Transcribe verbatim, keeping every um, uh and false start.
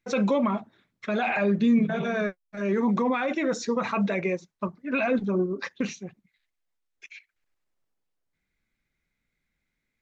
الجمعة، فلا قلبين إن أنا يوم الجمعة أجي بس يوم الأحد أجازة. طب إيه القلب ده؟